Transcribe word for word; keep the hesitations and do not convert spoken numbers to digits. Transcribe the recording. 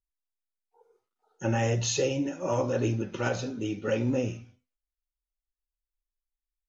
and I had seen all that he would presently bring me.